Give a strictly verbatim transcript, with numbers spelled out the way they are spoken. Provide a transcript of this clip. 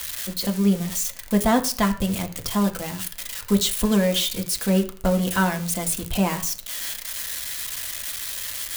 of Limas, without stopping at the telegraph, which flourished its great bony arms as he passed,